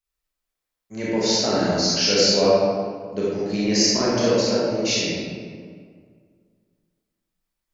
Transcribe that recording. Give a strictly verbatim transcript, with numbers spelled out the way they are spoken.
Nie powstanę z krzesła, dopóki nie skończę ostatniej księgi.